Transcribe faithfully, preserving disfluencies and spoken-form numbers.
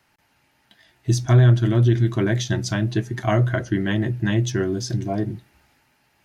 His paleontological collection and scientific archive remain at Naturalis in Leiden.